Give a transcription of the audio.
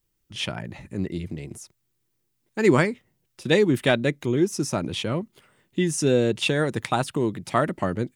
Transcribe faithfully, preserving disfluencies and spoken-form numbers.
shine in the evenings. Anyway, today we've got Nick Galusis on the show. He's a chair at the classical guitar department